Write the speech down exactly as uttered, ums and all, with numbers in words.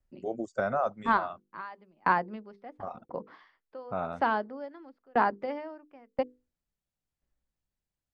वो पूछता है ना आदमी, हाँ हाँ। आदमी आदमी पूछता है हाँ साधु को। तो हाँ। साधु है ना मुस्कुराते हैं और कहते हैं